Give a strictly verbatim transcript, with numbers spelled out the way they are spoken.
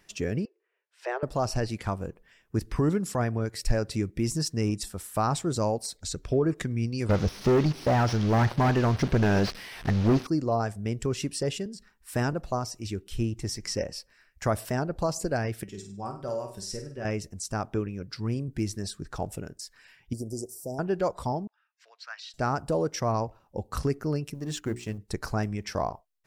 journey, Foundr Plus has you covered with proven frameworks tailored to your business needs for fast results, a supportive community of over thirty thousand like-minded entrepreneurs, and weekly live mentorship sessions. Foundr Plus is your key to success. Try Foundr Plus today for just one dollar for seven days and start building your dream business with confidence. You can visit foundr.com forward slash start dollar trial or click the link in the description to claim your trial.